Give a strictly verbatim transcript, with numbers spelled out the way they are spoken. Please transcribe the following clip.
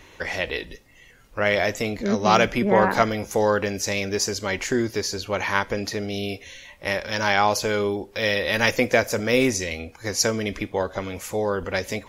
we're headed, right? I think mm-hmm. a lot of people yeah. are coming forward and saying, this is my truth, this is what happened to me. And, and I also, and I think that's amazing because so many people are coming forward, but I think